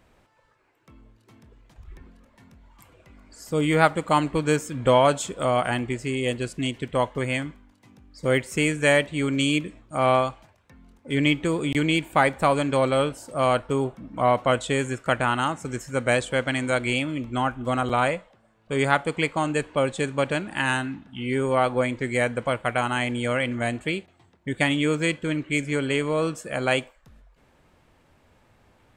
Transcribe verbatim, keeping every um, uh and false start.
So you have to come to this Dodge uh, N P C and just need to talk to him. So it says that you need uh, you need to you need five thousand dollars uh, to uh, purchase this katana. So this is the best weapon in the game, not gonna lie. So you have to click on this purchase button and you are going to get the katana in your inventory. You can use it to increase your levels, uh, like